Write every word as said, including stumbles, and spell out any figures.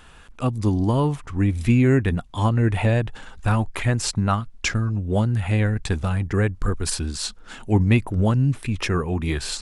Of the loved, revered, and honored head, thou canst not turn one hair to thy dread purposes, or make one feature odious.